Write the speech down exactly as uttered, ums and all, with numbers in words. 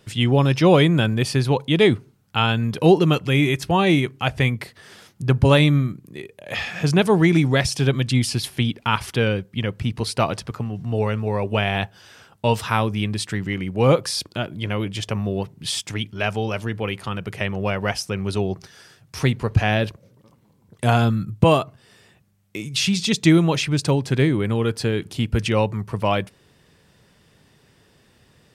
If you want to join, then this is what you do. And ultimately, it's why I think the blame has never really rested at Medusa's feet after, you know, people started to become more and more aware of how the industry really works. Uh, you know, just a more street level. Everybody kind of became aware wrestling was all pre-prepared. Um, but she's just doing what she was told to do in order to keep a job and provide